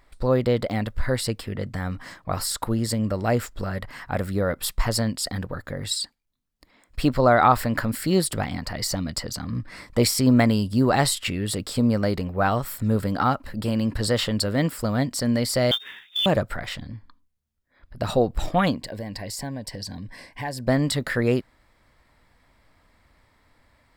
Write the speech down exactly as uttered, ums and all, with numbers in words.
exploited and persecuted them while squeezing the lifeblood out of Europe's peasants and workers. People are often confused by anti-Semitism. They see many U S Jews accumulating wealth, moving up, gaining positions of influence, and they say, what oppression? But the whole point of anti-Semitism has been to create